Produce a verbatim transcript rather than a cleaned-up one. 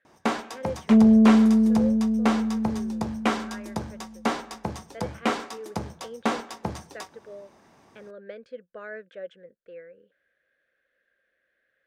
That is so higher criticism that it had to do with the ancient, acceptable, and lamented bar of judgment theory.